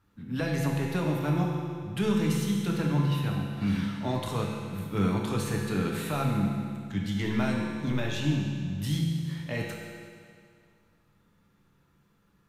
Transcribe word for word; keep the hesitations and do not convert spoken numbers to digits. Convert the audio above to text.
Là, les enquêteurs ont vraiment deux récits totalement différents. Mmh. Entre, euh, entre cette femme que Digelman imagine, dit être